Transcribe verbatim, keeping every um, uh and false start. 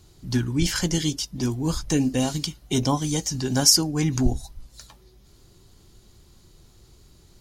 de Louis-Frédéric de Wurtemberg et d'Henriette de Nassau-Weilbourg.